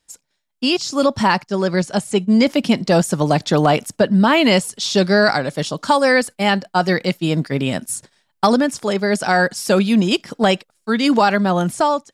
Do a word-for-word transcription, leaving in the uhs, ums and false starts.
Each little pack delivers a significant dose of electrolytes, but minus sugar, artificial colors, and other iffy ingredients. Element's flavors are so unique, like fruity watermelon salt